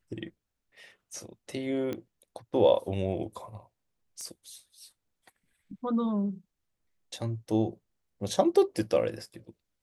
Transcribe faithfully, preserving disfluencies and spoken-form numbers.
ていう、そう、っていうことは思うかな。そうそうそう。なるほど。ちゃんと、まあちゃんとって言ったらあれですけど、